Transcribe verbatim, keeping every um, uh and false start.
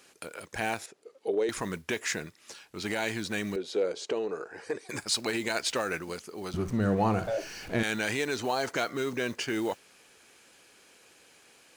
a path away from addiction. It was a guy whose name was uh, Stoner, and that's the way he got started with was with marijuana. And uh, he and his wife got moved into